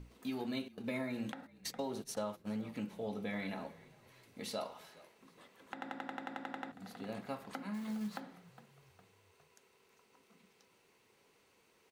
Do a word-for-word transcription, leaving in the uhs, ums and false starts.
you will make the bearing expose itself, and then you can pull the bearing out yourself. Let's do that a couple times.